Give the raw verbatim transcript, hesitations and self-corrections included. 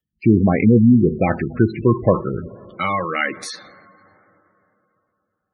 Here's my interview with Doctor Christopher Parker. All right.